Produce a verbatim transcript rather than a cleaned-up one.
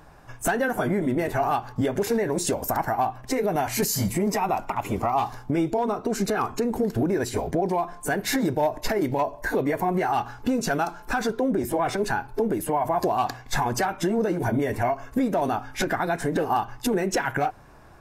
咱家这款玉米面条啊，也不是那种小杂牌啊，这个呢是喜君家的大品牌啊，每包呢都是这样真空独立的小包装，咱吃一包拆一包，特别方便啊，并且呢它是东北俗化生产，东北俗化发货啊，厂家直邮的一款面条，味道呢是嘎嘎纯正啊，就连价格